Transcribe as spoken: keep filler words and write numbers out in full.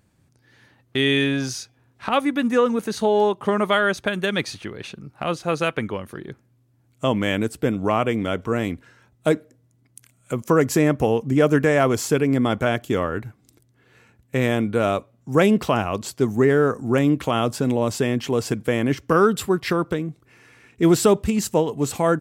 is how have you been dealing with this whole coronavirus pandemic situation? How's how's that been going for you? Oh, man, it's been rotting my brain. I, for example, the other day I was sitting in my backyard and uh, rain clouds, the rare rain clouds in Los Angeles had vanished. Birds were chirping. It was so peaceful, it was hard